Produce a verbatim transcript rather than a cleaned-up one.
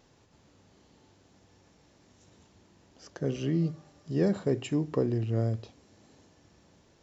скажи я хочу полежать